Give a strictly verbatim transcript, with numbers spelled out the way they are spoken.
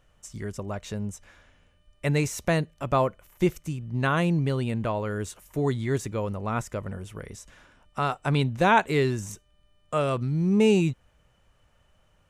year's elections. And they spent about fifty-nine million dollars four years ago in the last governor's race. Uh, I mean, that is a major